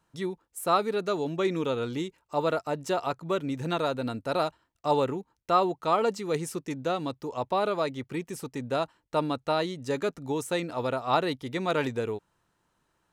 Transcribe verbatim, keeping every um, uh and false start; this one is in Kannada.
ಆದಾಗ್ಯೂ, ಸಾವಿರದ ಒಂಬೈನೂರರಲ್ಲಿ, ಅವರ ಅಜ್ಜ ಅಕ್ಬರ್ ನಿಧನರಾದ ನಂತರ, ಅವರು ತಾವು ಕಾಳಜಿ ವಹಿಸುತ್ತಿದ್ದ ಮತ್ತು ಅಪಾರವಾಗಿ ಪ್ರೀತಿಸುತ್ತಿದ್ದ ತಮ್ಮ ತಾಯಿ ಜಗತ್ ಗೋಸೈನ್ ಅವರ ಆರೈಕೆಗೆ ಮರಳಿದರು.